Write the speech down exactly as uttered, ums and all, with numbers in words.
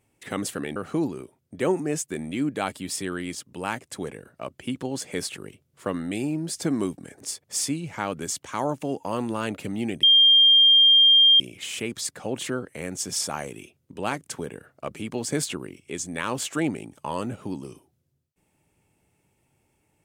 comes from Hulu. Don't miss the new docuseries Black Twitter, A People's History. From memes to movements, see how this powerful online community shapes culture and society. Black Twitter, A People's History is now streaming on Hulu.